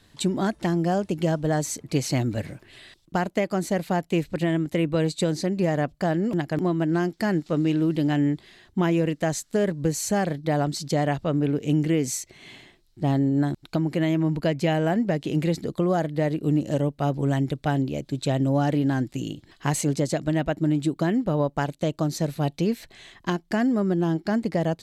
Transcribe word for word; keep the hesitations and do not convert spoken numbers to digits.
Jumat tanggal tiga belas Desember. Partai Konservatif Perdana Menteri Boris Johnson diharapkan akan memenangkan pemilu dengan mayoritas terbesar dalam sejarah pemilu Inggris. Dan kemungkinannya membuka jalan bagi Inggris untuk keluar dari Uni Eropa bulan depan, yaitu Januari nanti. Hasil jajak pendapat menunjukkan bahwa Partai Konservatif akan memenangkan tiga ratus